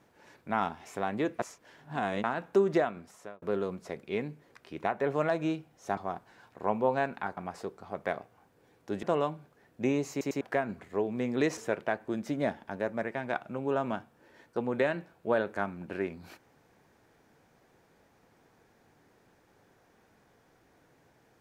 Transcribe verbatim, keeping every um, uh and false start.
Nah, selanjutnya satu jam sebelum check-in kita telepon lagi sama rombongan akan masuk ke hotel. Tujuh, tolong disisipkan rooming list serta kuncinya agar mereka nggak nunggu lama. Kemudian welcome drink.